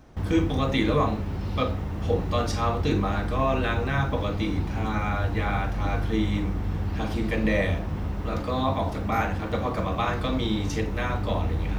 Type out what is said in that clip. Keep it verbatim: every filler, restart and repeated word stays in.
คือปกติระหว่างผมตอนเช้าตื่นมาก็ล้างหน้าปกติทายาทาครีมทาครีมกันแดดแล้วก็ออกจากบ้านนะครับแต่พอกลับมาบ้านก็มีเช็ดหน้าก่อนอะไรอย่างเงี้ย